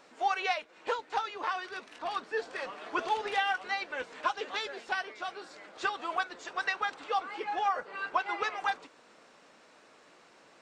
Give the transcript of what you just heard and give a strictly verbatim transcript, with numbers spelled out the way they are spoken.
forty-eight, he'll tell you how he lived, coexisted with all the Arab neighbors, how they babysat each other's children when, the, when they went to Yom Kippur, when the women went to